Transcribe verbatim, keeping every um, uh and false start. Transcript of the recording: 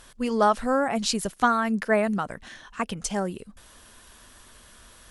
We love her, and she's a fine grandmother, I can tell you.